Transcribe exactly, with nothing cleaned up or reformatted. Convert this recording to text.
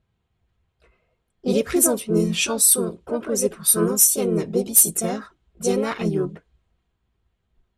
Il y présente une chanson composée pour son ancienne baby-sitter, Diana Ayoub.